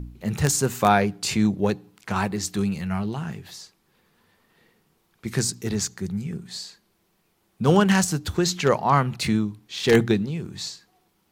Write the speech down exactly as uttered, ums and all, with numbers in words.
and testify to what God is doing in our lives. Because it is good news. No one has to twist your arm to share good news.